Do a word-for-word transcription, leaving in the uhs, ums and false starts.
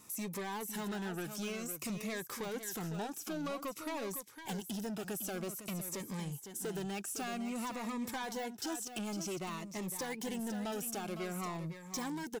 You browse homeowner reviews, compare quotes from multiple local pros, and even book a service instantly. So the next time you have a home project, just Angie that and start getting the most out of your home. Download the